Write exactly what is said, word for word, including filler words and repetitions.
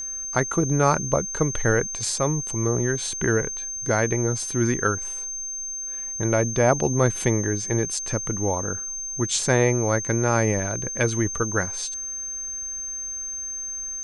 I could not but compare it to some familiar spirit guiding us through the earth, and I dabbled my fingers in its tepid water, which sang like a naiad as we progressed.